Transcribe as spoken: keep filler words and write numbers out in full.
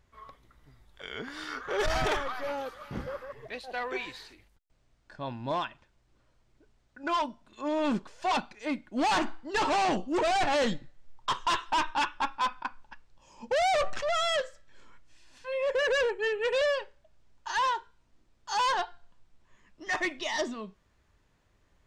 Oh god! It's so easy. Come on. No! Uh, fuck! It, what? No way! Oh, close! ah! Ah! Nerdgasm!